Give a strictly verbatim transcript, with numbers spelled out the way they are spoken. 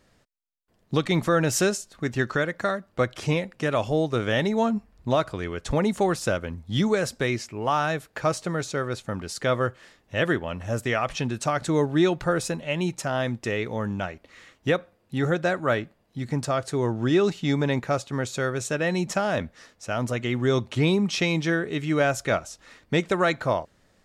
Looking for an assist with your credit card, but can't get a hold of anyone? Luckily, with twenty-four seven U S-based live customer service from Discover, everyone has the option to talk to a real person anytime, day or night. Yep, you heard that right. You can talk to a real human in customer service at any time. Sounds like a real game changer if you ask us. Make the right call.